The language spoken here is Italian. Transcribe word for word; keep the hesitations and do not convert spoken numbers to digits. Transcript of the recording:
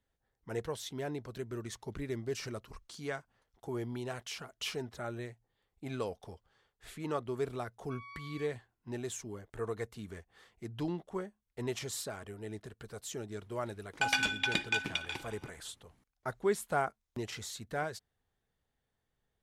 ma nei prossimi anni potrebbero riscoprire invece la Turchia come minaccia centrale in loco, fino a doverla colpire nelle sue prerogative, e dunque è necessario, nell'interpretazione di Erdogan e della classe dirigente locale, fare presto. A questa necessità